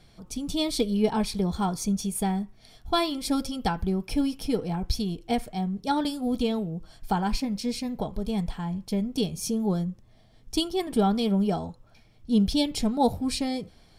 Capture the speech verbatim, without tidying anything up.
今天是一月二十六号星期三，欢迎收听 W Q E Q L P F M 一零五点五 法拉盛之声广播电台整点新闻。今天的主要内容有：影片《沉默呼声》